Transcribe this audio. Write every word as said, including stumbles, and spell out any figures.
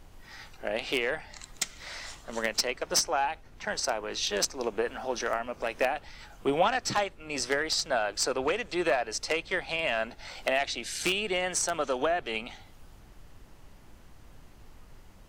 right here. And we're going to take up the slack, turn sideways just a little bit and hold your arm up like that. We want to tighten these very snug. So the way to do that is take your hand and actually feed in some of the webbing